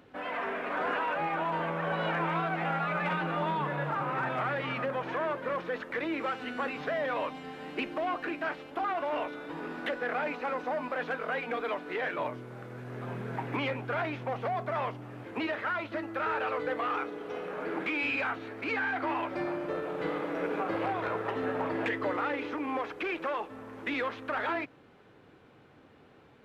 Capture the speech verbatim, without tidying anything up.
¡Ay de vosotros, escribas y fariseos! ¡Hipócritas todos! ¡Que cerráis a los hombres el reino de los cielos! ¡Ni entráis vosotros, ni dejáis entrar a los demás! ¡Guías ciegos! ¡Que coláis un mosquito y os tragáis